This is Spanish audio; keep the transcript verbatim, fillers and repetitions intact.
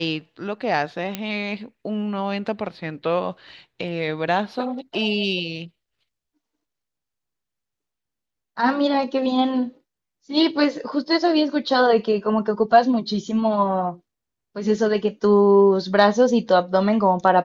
Y lo que haces es un noventa por ciento eh, brazos y Ah, mira, qué bien. Sí, pues justo eso había escuchado de que como que ocupas muchísimo, pues eso de que tus brazos y tu abdomen como para